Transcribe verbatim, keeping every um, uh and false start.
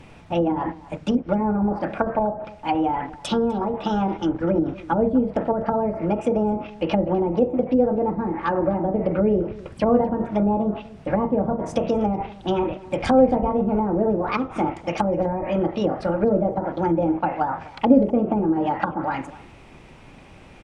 a, uh, a deep brown, almost a purple, a uh, tan, light tan, and green. I always use the four colors, mix it in, because when I get to the field I'm going to hunt, I will grab other debris, throw it up onto the netting, the Raffia will help it stick in there, and the colors I got in here now really will accent the colors that are in the field, so it really does help it blend in quite well. I do the same thing on my uh, coffin blinds.